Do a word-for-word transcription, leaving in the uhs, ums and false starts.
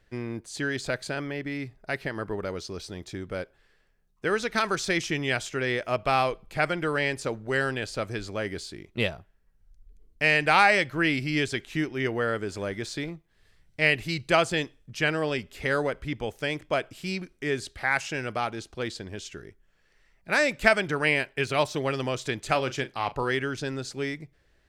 mm, Sirius X M maybe. I can't remember what I was listening to, but there was a conversation yesterday about Kevin Durant's awareness of his legacy. Yeah. And I agree he is acutely aware of his legacy, and he doesn't generally care what people think, but he is passionate about his place in history. And I think Kevin Durant is also one of the most intelligent operators in this league.